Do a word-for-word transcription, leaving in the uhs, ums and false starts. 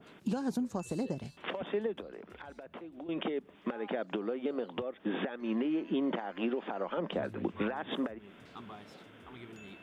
یا از اون فاصله داره؟ فاصله داره. البته گویین که ملکه عبدالله یه مقدار زمینه این تغییر رو فراهم کرده بود. رسم برای